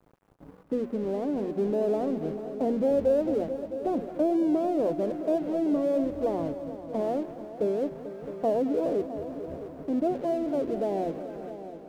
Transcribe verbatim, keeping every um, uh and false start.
He can land in more language and board earlier. That's ten miles on every mile you fly. Air, space, all yours. And don't worry about your bag.